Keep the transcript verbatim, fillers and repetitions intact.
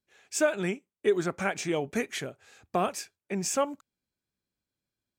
Certainly, it was a patchy old picture, but in some